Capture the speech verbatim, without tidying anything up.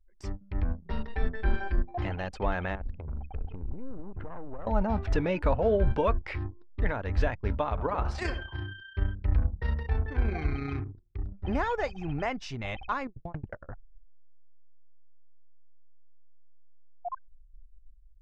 And that's why I'm asking. Can you draw well enough to make a whole book? You're not exactly Bob Ross. Hmm. Now that you mention it, I wonder.